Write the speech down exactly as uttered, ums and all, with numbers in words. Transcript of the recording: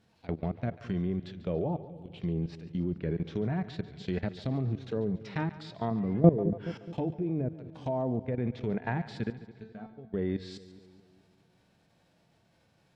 I want that premium to go up, which means that you would get into an accident. So you have someone who's throwing tax on the road, hoping that the car will get into an accident because that will raise